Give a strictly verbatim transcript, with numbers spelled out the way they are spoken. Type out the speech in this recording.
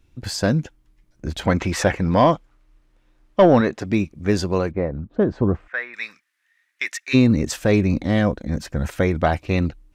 percent, the twenty second mark. I want it to be visible again. So it's sort of fading. It's in, it's fading out, and it's going to fade back in.